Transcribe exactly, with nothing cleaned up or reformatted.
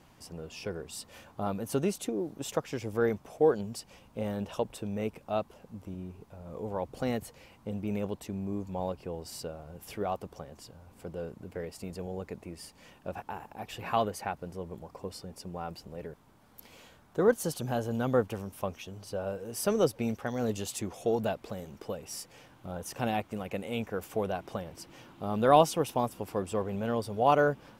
and those sugars. Um, and so these two structures are very important and help to make up the uh, overall plant and being able to move molecules uh, throughout the plant uh, for the, the various needs. And we'll look at these, of actually how this happens a little bit more closely in some labs and later. The root system has a number of different functions, uh, some of those being primarily just to hold that plant in place. Uh, it's kind of acting like an anchor for that plant. Um, they're also responsible for absorbing minerals and water,